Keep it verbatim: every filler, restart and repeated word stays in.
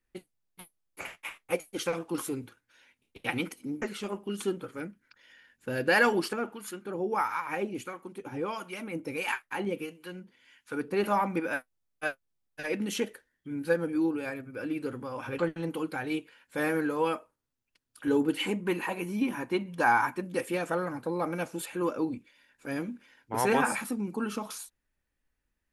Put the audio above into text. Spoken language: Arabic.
حياتي اشتغل كول سنتر. يعني انت انت تشتغل كول سنتر، فاهم؟ فده لو اشتغل كول سنتر هو عايز يشتغل كنت هيقعد يعمل انتاجيه عاليه جدا، فبالتالي طبعا بيبقى ابن الشركه زي ما بيقولوا، يعني بيبقى ليدر بقى وحاجات اللي انت قلت عليه، فاهم؟ اللي هو لو بتحب الحاجه دي هتبدع هتبدع فيها فعلا، هطلع منها فلوس حلوه قوي، فاهم؟ ما بس هو هي على بص، حسب من كل شخص.